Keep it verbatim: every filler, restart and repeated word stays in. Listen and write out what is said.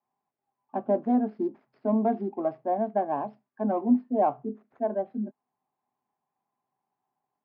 Aquests aerocists són vesícules plenes de gas que en alguns teòfits serveixen de combustible.